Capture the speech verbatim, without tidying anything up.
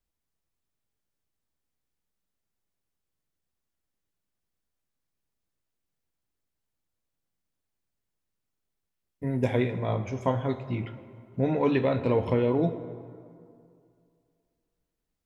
مم، دي حقيقة، ما بشوف عنه حاجات كتير. المهم قول لي بقى، انت لو خيروك